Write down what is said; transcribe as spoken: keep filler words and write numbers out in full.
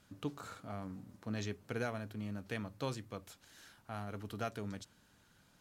Тук, а, понеже предаването ни е на тема този път а, работодател мечта,